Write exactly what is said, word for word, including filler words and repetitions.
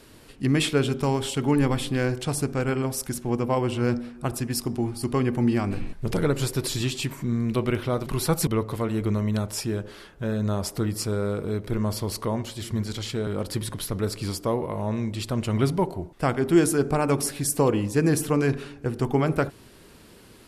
I myślę, że to szczególnie właśnie czasy P R L-owskie spowodowały, że arcybiskup był zupełnie pomijany. No tak, ale przez te trzydzieści dobrych lat Prusacy blokowali jego nominację na stolicę prymasowską. Przecież w międzyczasie arcybiskup Stablecki został, a on gdzieś tam ciągle z boku. Tak, tu jest paradoks historii. Z jednej strony w dokumentach